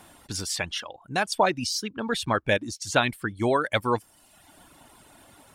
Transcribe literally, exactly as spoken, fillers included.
is essential, and that's why the Sleep Number Smart Bed is designed for your ever